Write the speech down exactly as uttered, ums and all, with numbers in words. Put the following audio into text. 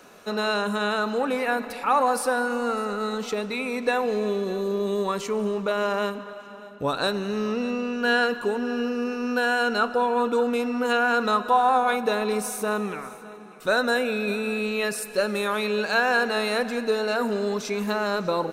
ناها ملئت حرسا شديدا وشهبا وأنا كنا نقعد منها مقاعد للسمع فمن يستمع الآن يجد له شهابا